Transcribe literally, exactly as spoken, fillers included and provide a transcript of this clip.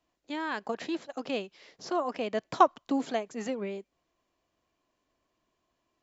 Yeah, got three flag. Okay, so okay, the top two flags, is it red?